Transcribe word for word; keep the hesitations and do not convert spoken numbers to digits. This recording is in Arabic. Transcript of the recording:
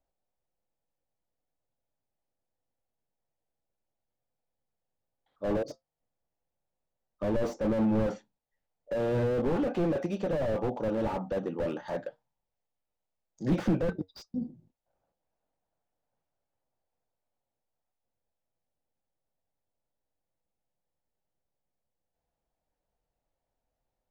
خلاص. خلاص تمام موافق. أه بقول لك ايه، ما تيجي كده بكره نلعب بدل ولا حاجه؟ ليك في البدل؟